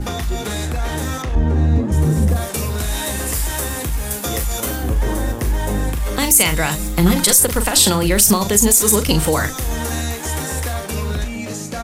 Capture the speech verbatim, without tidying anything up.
I'm Sandra, and I'm just the professional your small business was looking for.